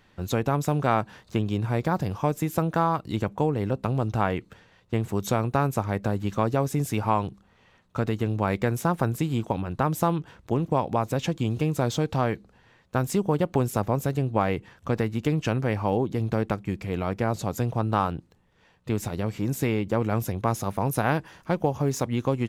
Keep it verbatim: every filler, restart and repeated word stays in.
最擔心嘅仍然係家庭開支增加以及高利率等問題，應付帳單就係第二個優先事項。佢哋認為近三分之二國民擔心本國或者出現經濟衰退，但超過一半受訪者認為佢哋已經準備好應對突如其來嘅財政困難。調查又顯示，有兩成八受訪者喺過去十二個月